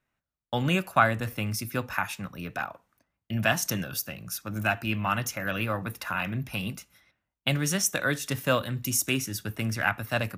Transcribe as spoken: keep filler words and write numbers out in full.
Only acquire the things you feel passionately about. Invest in those things, whether that be monetarily or with time and paint, and resist the urge to fill empty spaces with things you're apathetic